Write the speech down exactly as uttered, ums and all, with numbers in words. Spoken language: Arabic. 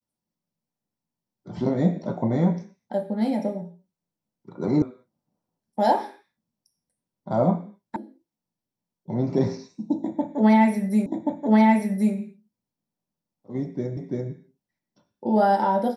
افلام ايه ايقونيه؟ أيقونية طبعا. ده مين؟ فرح. اه. ومين تاني؟ ومي عز الدين. ومي عز الدين. ومين تاني تاني؟ وأعتقد